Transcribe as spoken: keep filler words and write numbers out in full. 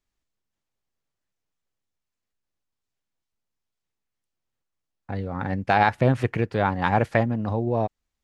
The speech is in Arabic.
ايوه، انت فاهم فكرته، يعني عارف، فاهم ان هو